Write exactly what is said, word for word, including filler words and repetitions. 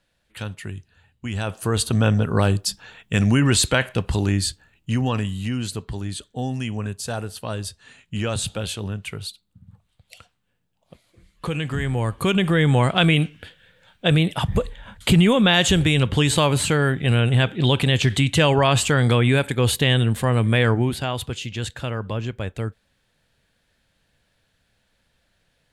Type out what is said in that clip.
country. We have First Amendment rights, and we respect the police. You want to use the police only when it satisfies your special interest. Couldn't agree more. Couldn't agree more. I mean, I mean, can you imagine being a police officer, you know, and have, looking at your detail roster and go, you have to go stand in front of Mayor Wu's house, but she just cut our budget by thirty.